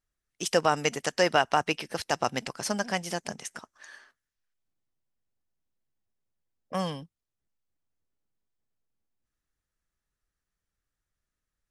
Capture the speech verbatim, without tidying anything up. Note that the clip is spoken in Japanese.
一晩目で、例えばバーベキューが二晩目とか、そんな感じだったんですか？うん。